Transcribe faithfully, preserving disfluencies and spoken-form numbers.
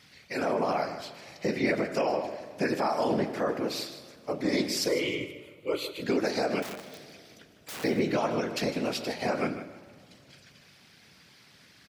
in our lives. Have you ever thought that if our only purpose of being saved was to go to heaven, maybe God would have taken us to heaven